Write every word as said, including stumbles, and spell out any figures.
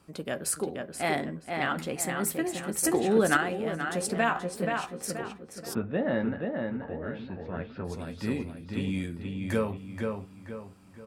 to go to school, to go to school. And, and now Jason is finished with school, and I am just about just about with school. So then, then of course, it's like, so what do you do? Do you do you go go go?